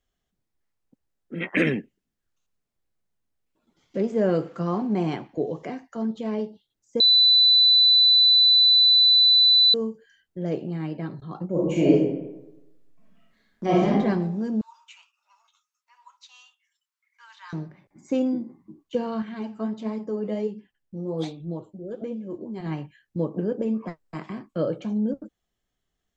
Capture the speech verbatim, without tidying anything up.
Bây giờ có mẹ của các con trai lạy ngài đặng hỏi một chuyện. Ngài nói rằng ngươi muốn chuyện ngươi muốn chi? Thưa rằng xin cho hai con trai tôi đây ngồi một đứa bên hữu ngài, một đứa bên tả ở trong nước.